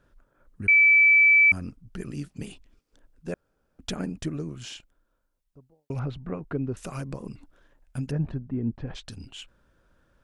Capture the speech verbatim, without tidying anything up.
Believe me, there's no time to lose. The ball has broken the thigh bone and entered the intestines.